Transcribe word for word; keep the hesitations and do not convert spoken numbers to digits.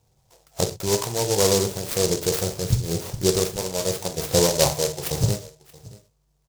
Actuó como abogado defensor de Joseph Smith y otros mormones cuando estaban bajo acusación.